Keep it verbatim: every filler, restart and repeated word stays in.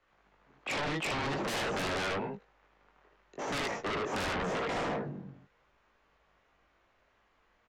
three three seven seven, six eight seven six.